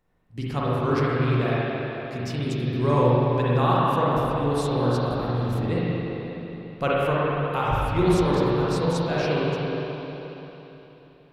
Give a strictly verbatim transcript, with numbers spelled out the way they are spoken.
become a version of me that continues to grow, but not from a fuel source of I need to fit in, but from a fuel source of I'm so special